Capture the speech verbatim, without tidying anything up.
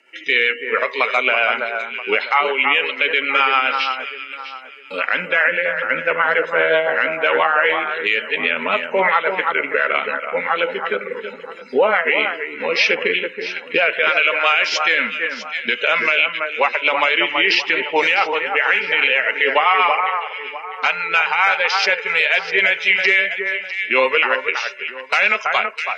ويحط له قلم ويحاول ينقذ الناس، عنده علم، عنده معرفة، عنده وعي. هي الدنيا ما تقوم على فكر البعلان، تقوم على فكر واعي والشكل. يا أخي أنا لما أشتم نتأمل، واحد لما يريد يشتم يكون يأخذ بعين الاعتبار أن هذا الشتم يؤدي نتيجة، يو بالعكس هاي نقطة.